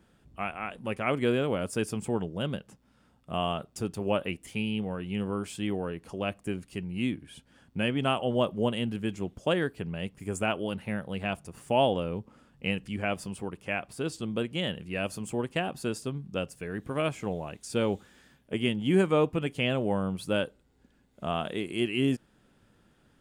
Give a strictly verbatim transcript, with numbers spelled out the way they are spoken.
I, I like I would go the other way. I'd say some sort of limit uh, to to what a team or a university or a collective can use. Maybe not on what one individual player can make, because that will inherently have to follow. And if you have some sort of cap system, but again, if you have some sort of cap system, that's very professional-like. So, again, you have opened a can of worms that uh, it, it is